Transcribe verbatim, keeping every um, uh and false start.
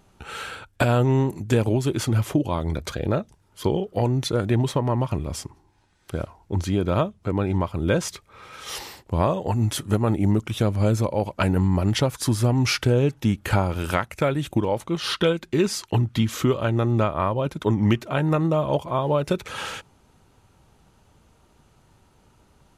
Ähm, der Rose ist ein hervorragender Trainer, so, und äh, den muss man mal machen lassen. Ja, und siehe da, wenn man ihn machen lässt, ja, und wenn man ihm möglicherweise auch eine Mannschaft zusammenstellt, die charakterlich gut aufgestellt ist und die füreinander arbeitet und miteinander auch arbeitet,